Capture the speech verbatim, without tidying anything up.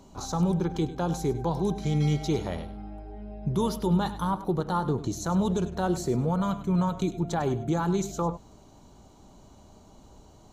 समुद्र के तल से बहुत ही नीचे है। दोस्तों मैं आपको बता दूं कि समुद्र तल से मौना क्यूना की ऊंचाई बयालीस सौ